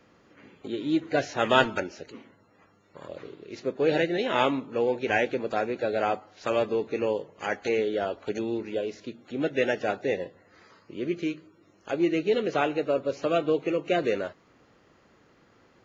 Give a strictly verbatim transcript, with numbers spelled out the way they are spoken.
ये ईद का सामान बन सके, और इसमें कोई हर्ज नहीं। आम लोगों की राय के मुताबिक अगर आप सवा दो किलो आटे या खजूर या इसकी कीमत देना चाहते हैं ये भी ठीक। अब ये देखिए ना, मिसाल के तौर पर सवा दो किलो क्या देना,